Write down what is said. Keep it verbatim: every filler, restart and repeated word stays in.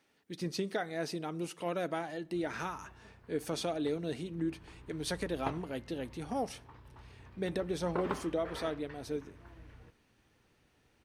Hvis din tilgang er at sige, nu skrotter jeg bare alt det, jeg har, for så at lave noget helt nyt, jamen så kan det ramme rigtig, rigtig hårdt. Men der bliver så hurtigt fyldt op og sagt, jamen altså,